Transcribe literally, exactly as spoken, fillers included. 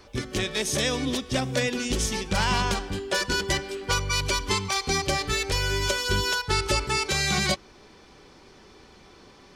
Y te deseo mucha felicidad.